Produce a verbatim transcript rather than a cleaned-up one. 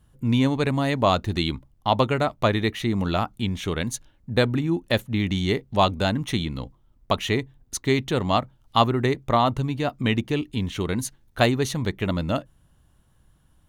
നിയമപരമായ ബാധ്യതയും അപകട പരിരക്ഷയുമുള്ള ഇൻഷുറൻസ് ഡബ്ല്യുഎഫ്ഡിഡിഎ വാഗ്ദാനം ചെയ്യുന്നു, പക്ഷേ സ്കേറ്റർമാർ അവരുടെ പ്രാഥമിക മെഡിക്കൽ ഇൻഷുറൻസ് കൈവശം വയ്ക്കണമെന്ന്